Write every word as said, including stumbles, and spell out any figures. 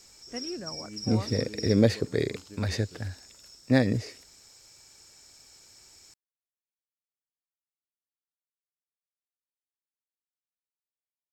Then you know what for. Dice, más que maceta. Nanis.